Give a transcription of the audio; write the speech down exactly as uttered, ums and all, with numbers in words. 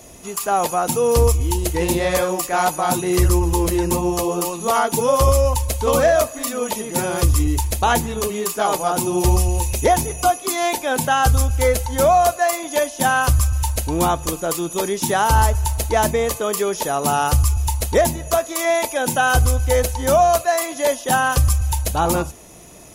de Salvador. E quem é o cavaleiro luminoso? Agô, sou eu, filho gigante, Badilu de Salvador. Esse toque encantado que se ouve em Ijexá, com a força dos orixás e a benção de Oxalá. Esse toque encantado que se ouve em Ijexá, balança